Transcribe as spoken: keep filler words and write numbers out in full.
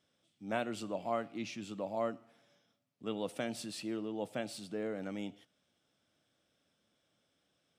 matters of the heart, issues of the heart, little offenses here, little offenses there. And I mean,